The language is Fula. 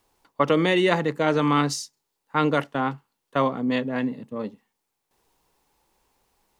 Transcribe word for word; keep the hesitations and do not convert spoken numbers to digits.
hoto meɗi yahde Casamance ha garta tawa a meɗani etoje.